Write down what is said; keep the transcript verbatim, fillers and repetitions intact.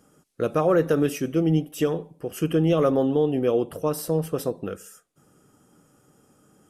La parole est à Monsieur Dominique Tian, pour soutenir l'amendement numéro trois cent soixante-neuf.